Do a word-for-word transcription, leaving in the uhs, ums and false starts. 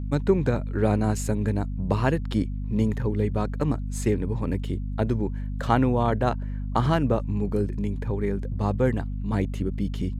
ꯃꯇꯨꯡꯗ ꯔꯥꯅꯥ ꯁꯪꯒꯥꯅ ꯚꯥꯔꯠꯀꯤ ꯅꯤꯡꯊꯧ ꯂꯩꯕꯥꯛ ꯑꯃ ꯁꯦꯝꯅꯕ ꯍꯣꯠꯅꯈꯤ, ꯑꯗꯨꯕꯨ ꯈꯥꯅꯨꯋꯥꯗ ꯑꯍꯥꯟꯕ ꯃꯨꯘꯜ ꯅꯤꯡꯊꯧꯔꯦꯜ ꯕꯥꯕꯔꯅ ꯃꯥꯏꯊꯤꯕ ꯄꯤꯈꯤ꯫